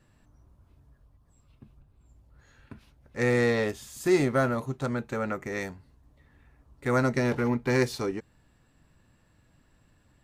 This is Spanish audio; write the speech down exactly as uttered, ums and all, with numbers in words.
Eh, sí, bueno, justamente, bueno, que, qué bueno que me preguntes eso. Yo